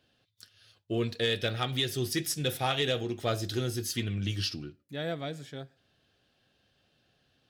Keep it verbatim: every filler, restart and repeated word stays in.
Und äh, dann haben wir so sitzende Fahrräder, wo du quasi drinnen sitzt wie in einem Liegestuhl. Ja, ja, weiß ich ja.